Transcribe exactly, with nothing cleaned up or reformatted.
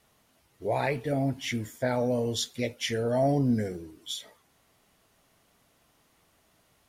Why don't you fellows get your own news?